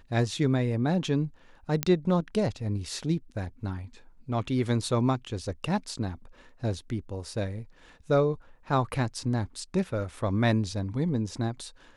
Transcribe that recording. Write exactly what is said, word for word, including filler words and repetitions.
As you may imagine, I did not get any sleep that night, not even so much as a cat's nap, as people say, though how cats' naps differ from men's and women's naps